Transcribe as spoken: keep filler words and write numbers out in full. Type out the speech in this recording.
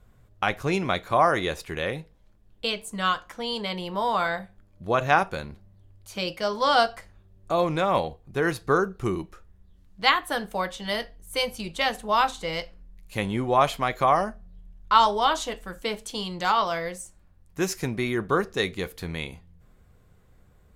I cleaned my car yesterday. It's not clean anymore. What happened? Take a look. Oh no, there's bird poop. That's unfortunate, since you just washed it. Can you wash my car? I'll wash it for fifteen dollars. This can be your birthday gift to me.